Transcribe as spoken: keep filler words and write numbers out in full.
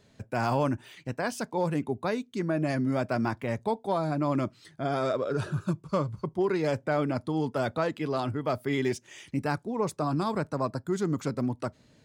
Tämä on. Ja tässä kohdin, kun kaikki menee myötämäkeen, koko ajan on ää, purjeet täynnä tuulta ja kaikilla on hyvä fiilis, niin tämä kuulostaa naurettavalta kysymykseltä, mutta